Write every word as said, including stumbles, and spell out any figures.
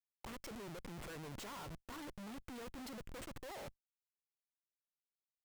actively looking for a new job, but might be open to the perfect role.